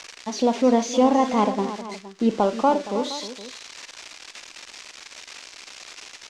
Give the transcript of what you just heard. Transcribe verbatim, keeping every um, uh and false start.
La floració retarda i pel corpus